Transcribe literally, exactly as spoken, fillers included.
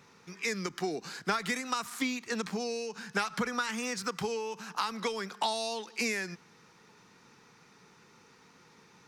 in the pool, not getting my feet in the pool, not putting my hands in the pool. I'm going all in.